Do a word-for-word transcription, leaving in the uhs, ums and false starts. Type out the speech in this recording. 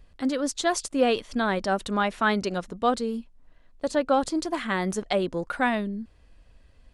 and it was just the eighth night after my finding of the body that I got into the hands of Abel Crone.